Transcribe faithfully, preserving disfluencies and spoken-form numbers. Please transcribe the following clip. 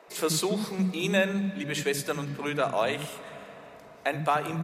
versuchen Ihnen, liebe Schwestern und Brüder, euch ein paar